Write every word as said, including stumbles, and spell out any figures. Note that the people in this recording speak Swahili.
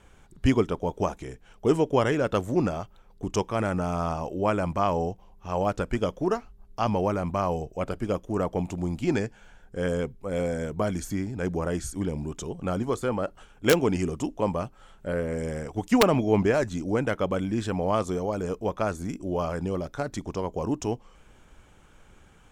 pigo litakuwa kwake. Kwa hivyo kwa Raila atavuna kutokana na wale ambao hawatapiga kura ama wale ambao watapiga kura kwa mtu mwingine eh, eh, bali si naibu wa rais William Ruto. Na alivyosema lengo ni hilo tu kwamba eh, kukiwa na mgombeaji huenda akabadilisha mawazo ya wale wakazi wa eneo la kati kutoka kwa Ruto